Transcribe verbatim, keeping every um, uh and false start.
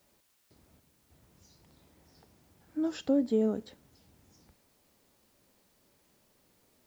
ну что делать